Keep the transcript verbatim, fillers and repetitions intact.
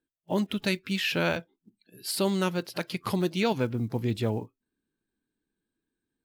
on tutaj pisze, są nawet takie komediowe, bym powiedział,